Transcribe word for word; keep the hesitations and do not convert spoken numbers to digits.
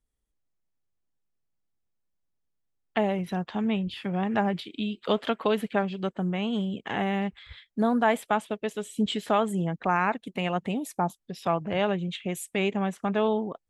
É, exatamente, é verdade. E outra coisa que ajuda também é não dar espaço para a pessoa se sentir sozinha. Claro que tem, ela tem o espaço pessoal dela, a gente respeita, mas quando eu